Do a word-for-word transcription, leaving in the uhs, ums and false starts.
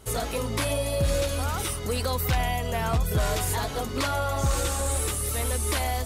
Sucking dick, we gon' find out. Plus out the blow, finna pass.